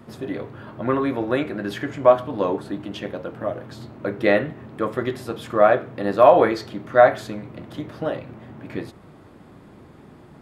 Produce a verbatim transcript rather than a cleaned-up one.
this video. I'm going to leave a link in the description box below so you can check out their products. Again, don't forget to subscribe, and as always, keep practicing and keep playing, because